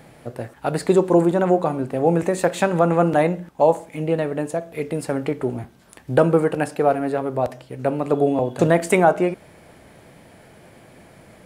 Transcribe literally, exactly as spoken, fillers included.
पता है। अब इसके जो प्रोविजन है वो कहाँ मिलते हैं, वो मिलते हैं section one one nine of Indian evidence act eighteen seventy two में, डम्ब विटनेस के बारे में जहाँ पे बात की है। डम्ब मतलब गूंगा होता है। तो नेक्स्ट थिंग आती है